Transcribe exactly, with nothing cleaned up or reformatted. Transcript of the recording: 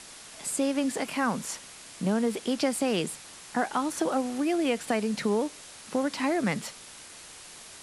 Savings accounts, known as H S As, are also a really exciting tool for retirement.